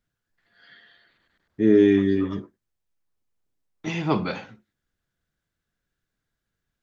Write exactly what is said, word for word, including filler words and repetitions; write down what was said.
E, e vabbè.